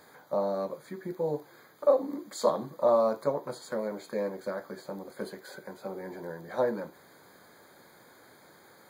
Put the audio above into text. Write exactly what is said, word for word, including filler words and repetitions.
Uh, a few people, um, some, uh, don't necessarily understand exactly some of the physics and some of the engineering behind them.